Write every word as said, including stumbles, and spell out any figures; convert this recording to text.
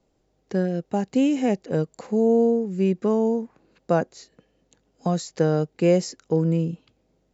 the party had A cool vibe but was the guests only